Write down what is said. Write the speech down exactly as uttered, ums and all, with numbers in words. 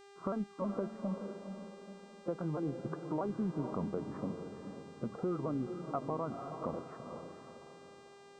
French competition. Second one is exploitative competition. The third one is apparat competition.